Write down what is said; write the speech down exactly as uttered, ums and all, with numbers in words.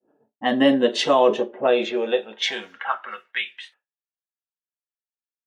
and then the charger plays you a little tune, couple of beeps.